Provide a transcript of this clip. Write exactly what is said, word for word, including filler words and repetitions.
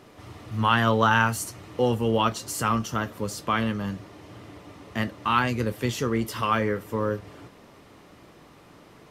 my last Overwatch soundtrack for Spider-Man, and I get officially retired for